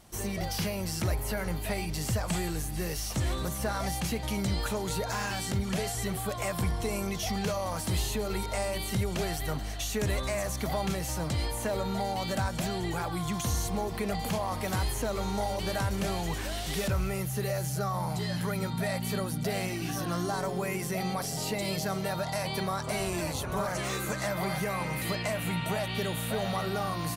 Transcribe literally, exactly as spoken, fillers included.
See the changes like turning pages, how real is this? But time is ticking, you close your eyes and you listen for everything that you lost will surely add to your wisdom. Should've asked if I miss him, tell him all that I do. How we used to smoke in the park and I tell him all that I knew. Get him into that zone, bring him back to those days. In a lot of ways ain't much changed, I'm never acting my age, but forever young, for every breath that'll fill my lungs.